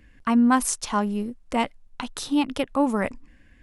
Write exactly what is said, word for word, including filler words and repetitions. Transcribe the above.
I must tell you that I can't get over it.